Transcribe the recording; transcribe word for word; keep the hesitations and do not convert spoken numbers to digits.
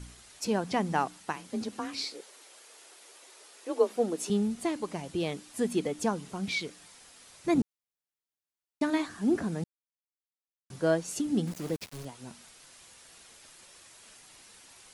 却要占到百分之八十。如果父母亲再不改变自己的教育方式，那你将来很可能整个新民族的成员了。